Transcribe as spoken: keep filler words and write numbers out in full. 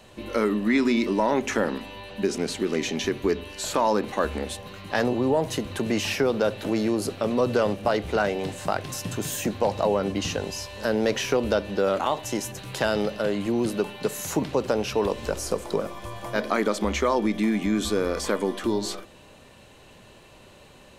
A really long-term business relationship with solid partners. And we wanted to be sure that we use a modern pipeline, in fact, to support our ambitions and make sure that the artist can uh, use the, the full potential of their software. At Eidos Montreal, we do use uh, several tools.